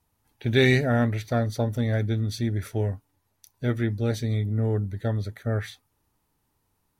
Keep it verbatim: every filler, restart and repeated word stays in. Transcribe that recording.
Today I understand something I didn't see before: every blessing ignored becomes a curse.